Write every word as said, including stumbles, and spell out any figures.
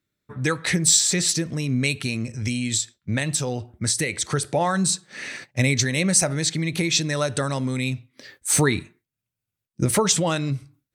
they're consistently making these mental mistakes. Chris Barnes and Adrian Amos have a miscommunication. They let Darnell Mooney free. The first one,